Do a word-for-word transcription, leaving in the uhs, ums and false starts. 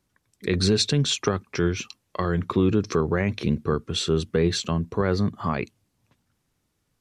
Existing structures are included for ranking purposes based on present height.